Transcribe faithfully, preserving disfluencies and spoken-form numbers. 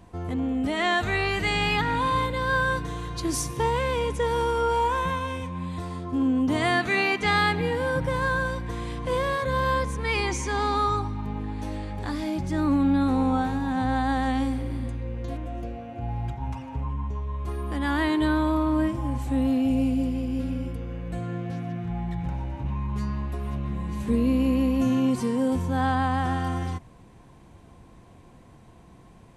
and everything I know just fades away. And every time you go, it hurts me so. I don't know why, but I know we're free, we're free to fly.